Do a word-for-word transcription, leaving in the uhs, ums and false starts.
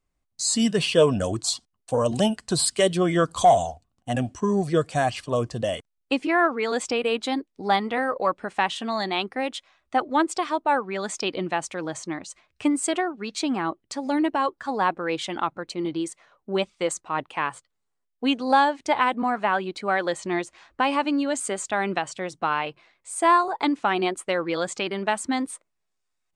See the show notes for a link to schedule your call and improve your cash flow today. If you're a real estate agent, lender, or professional in Anchorage that wants to help our real estate investor listeners, consider reaching out to learn about collaboration opportunities with this podcast. We'd love to add more value to our listeners by having you assist our investors buy, sell, and finance their real estate investments.